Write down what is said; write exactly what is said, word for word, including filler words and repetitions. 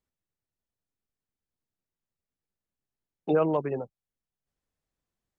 يلا بينا.